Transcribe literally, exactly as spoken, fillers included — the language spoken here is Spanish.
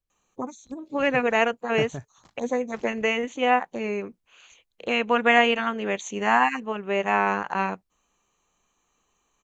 Por fin pude lograr otra vez esa independencia, eh, eh, volver a ir a la universidad, volver a, a